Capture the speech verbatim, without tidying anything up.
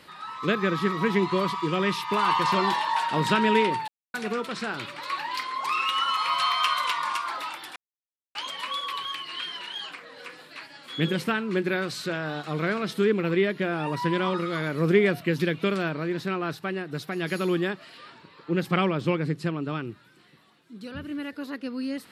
l'Edgar Regencós i l'Aleix Pla, que són els Amélie. Ja podeu passar. Mentrestant, mentre el rebem a l'estudi, m'agradaria que la senyora Olga Rodríguez, que és directora de Ràdio Nacional d'Espanya a Catalunya, unes paraules, Olga, si et sembla, endavant. Jo la primera cosa que vull és